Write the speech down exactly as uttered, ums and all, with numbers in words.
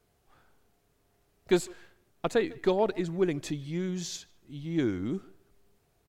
Because I'll tell you, God is willing to use you